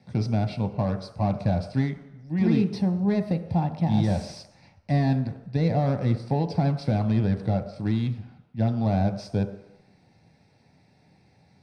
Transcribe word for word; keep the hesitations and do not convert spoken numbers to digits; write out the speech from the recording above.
Coast National Parks podcast. Three really three terrific podcasts. Yes. And they are a full-time family. They've got three young lads that